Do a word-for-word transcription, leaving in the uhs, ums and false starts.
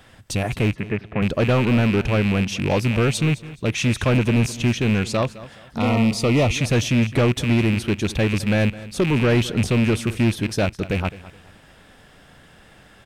decades at this point. I don't remember a time when she wasn't personally. Like, she's kind of an institution in herself. Um, so yeah, she says she'd go to meetings with just tables of men. Some were great and some just refused to accept that they had